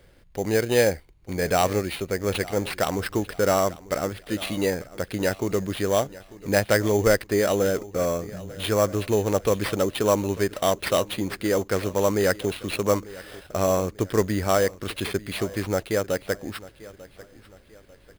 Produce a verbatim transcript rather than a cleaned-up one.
poměrně nedávno, když to takhle řekneme, s kámoškou, která právě v té Číně taky nějakou dobu žila. Ne tak dlouho jak ty, ale uh, žila dost dlouho na to, aby se naučila mluvit a psát čínsky a ukazovala mi, jakým způsobem uh, to probíhá, jak prostě se píšou ty znaky a tak, tak už